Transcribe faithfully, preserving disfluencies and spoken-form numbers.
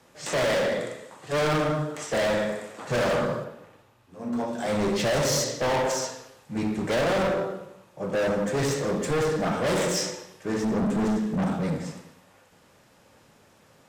step, turn, step, turn. Nun kommt eine Jazzbox mit Together und dann Twist und Twist nach rechts, Twist und Twist nach links.